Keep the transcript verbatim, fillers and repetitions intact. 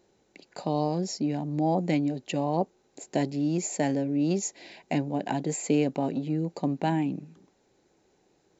because you are more than your job, studies, salaries and what others say about you combined.